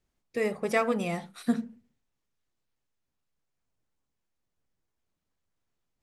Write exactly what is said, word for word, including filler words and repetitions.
对，回家过年。